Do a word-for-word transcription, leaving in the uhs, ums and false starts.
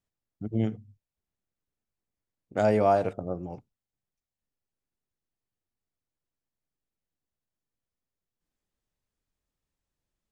مم. ايوه عارف انا الموضوع.